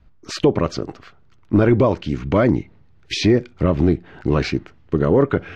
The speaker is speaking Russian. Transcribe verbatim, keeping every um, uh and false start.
сто процентов. На рыбалке и в бане все равны, гласит поговорка.